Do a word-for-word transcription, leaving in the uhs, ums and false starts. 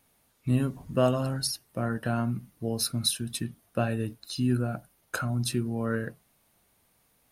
New Ballar's Bar Dam was constructed by the Yuba County Water.